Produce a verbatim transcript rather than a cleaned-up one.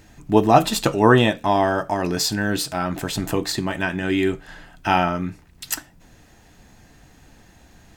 Would love just to orient our, our listeners um, for some folks who might not know you. Um,